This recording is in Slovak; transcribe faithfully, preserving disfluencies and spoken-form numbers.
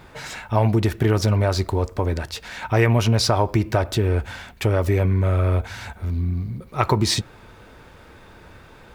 A on bude v prirodzenom jazyku odpovedať. A je možné sa ho pýtať, čo ja viem, ako by si